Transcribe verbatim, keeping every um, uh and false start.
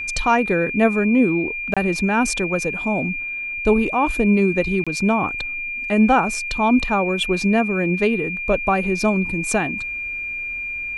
Tiger never knew that his master was at home, though he often knew that he was not, and thus Tom Towers was never invaded but by his own consent.